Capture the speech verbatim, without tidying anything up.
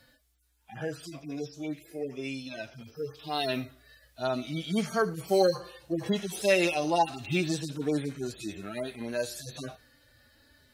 I heard something this week for the, uh, for the first time. Um, you, you've heard before when people say a lot that Jesus is the reason for the season, right? I mean, that's, that's